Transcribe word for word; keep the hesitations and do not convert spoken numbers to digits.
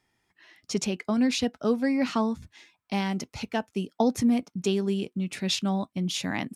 to take ownership over your health and pick up the ultimate daily nutritional insurance.